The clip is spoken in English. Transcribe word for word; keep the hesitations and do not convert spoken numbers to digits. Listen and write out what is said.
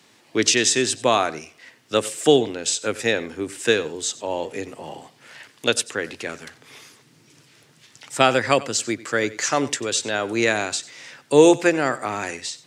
which is his body, the fullness of him who fills all in all. Let's pray together. Father, help us, we pray. Come to us now, we ask. Open our eyes.